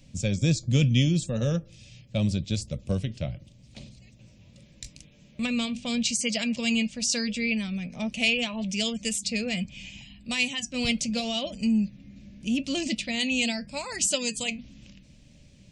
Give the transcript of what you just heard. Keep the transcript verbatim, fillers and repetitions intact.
It says this good news for her comes at just the perfect time. My mom phoned. She said, I'm going in for surgery. And I'm like, okay, I'll deal with this too. And my husband went to go out and he blew the tranny in our car. So it's like,